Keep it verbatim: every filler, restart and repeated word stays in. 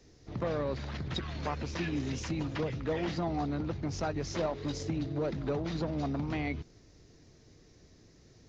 Pearls, check prophecies and see what goes on, and look inside yourself and see what goes on. The man